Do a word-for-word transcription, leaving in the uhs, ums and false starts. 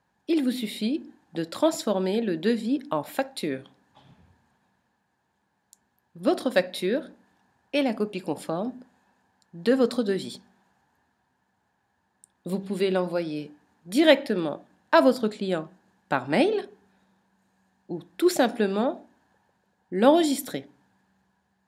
Il vous suffit de transformer le devis en facture. Votre facture est la copie conforme de votre devis. Vous pouvez l'envoyer directement à votre client par mail ou tout simplement l'enregistrer.